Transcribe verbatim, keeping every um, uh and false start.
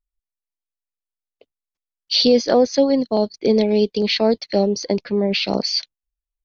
He is also involved in narrating short films and commercials.